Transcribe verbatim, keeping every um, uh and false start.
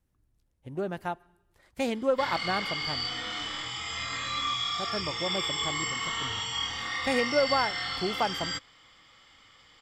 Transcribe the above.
เห็นด้วยไหมครับแค่เห็นด้วยว่าอาบน้ำสำคัญถ้าท่านบอกว่าไม่สำคัญนี่ผมจะเป็นแค่เห็นด้วยว่าถูฟันสำคัญ